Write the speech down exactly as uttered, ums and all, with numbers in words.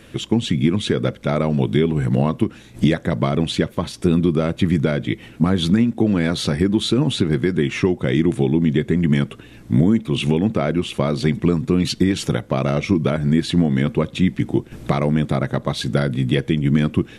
Eles conseguiram se adaptar ao modelo remoto e acabaram se afastando da atividade. Mas nem com essa redução o C V V deixou cair o volume de atendimento. Muitos voluntários fazem plantões extra para ajudar nesse momento atípico. Para aumentar a capacidade de atendimento,